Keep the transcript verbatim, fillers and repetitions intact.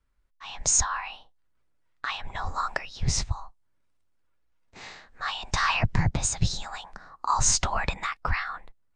I am sorry. I am no longer useful. My entire purpose of healing, all stored in that crown,